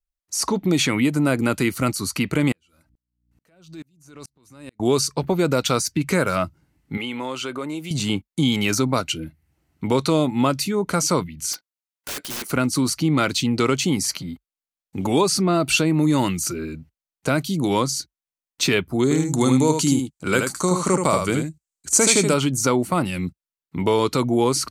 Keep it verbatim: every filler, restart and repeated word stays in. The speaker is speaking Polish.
Skupmy się jednak na tej francuskiej premierze. Każdy widz rozpoznaje głos opowiadacza speakera, mimo że go nie widzi i nie zobaczy. Bo to Mathieu Kassovitz, taki francuski Marcin Dorociński. Głos ma przejmujący. Taki głos, ciepły, głęboki, lekko chropawy, chce się darzyć zaufaniem, bo to głos,